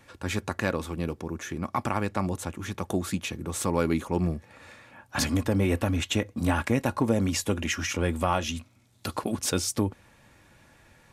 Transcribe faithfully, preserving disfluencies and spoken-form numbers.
Takže také rozhodně doporučuji. No a právě tam odsaď už je to kousíček do Solojových lomů. A řekněte mi, je tam ještě nějaké takové místo, když už člověk váží takovou cestu?